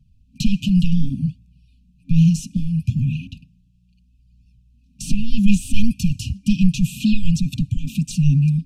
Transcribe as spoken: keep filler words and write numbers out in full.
taken down by his own parade. Saul resented the interference of the prophet Samuel